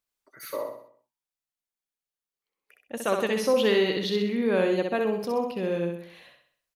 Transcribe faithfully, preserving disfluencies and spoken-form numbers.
très fort. Ah, c'est intéressant, j'ai j'ai lu, heu, il y a pas longtemps que